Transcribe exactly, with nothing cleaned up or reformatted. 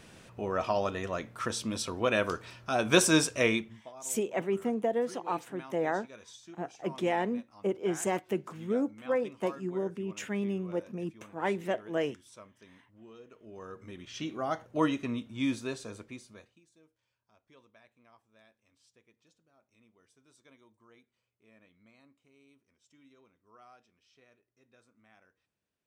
or a holiday like Christmas or whatever. Uh, this is a... See everything that is offered there. Uh, again, it is at the group rate that you will be training with me privately. Something wood or maybe sheetrock, or you can use this as a piece of adhesive, uh, peel the backing off of that and stick it just about anywhere. So this is going to go great in a man cave, in a studio, in a garage, in a shed. It doesn't matter.